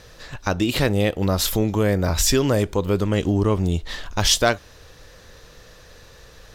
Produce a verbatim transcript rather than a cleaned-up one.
A dýchanie u nás funguje na silnej podvedomej úrovni, až tak,